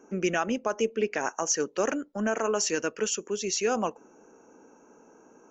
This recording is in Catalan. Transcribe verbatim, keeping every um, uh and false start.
Un binomi pot implicar al seu torn una relació de pressuposició amb el